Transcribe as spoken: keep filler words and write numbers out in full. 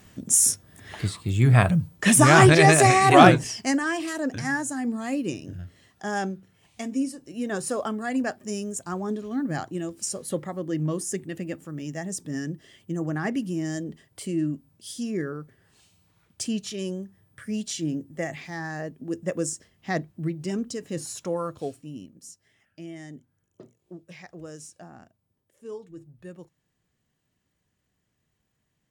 Because you had them. Because yeah. I just had right. them. And I had them as I'm writing. Um, and these, you know, so I'm writing about things I wanted to learn about, you know, so, so probably most significant for me, that has been, you know, when I began to hear teaching, preaching that had, that was, had redemptive historical themes and was uh, filled with biblical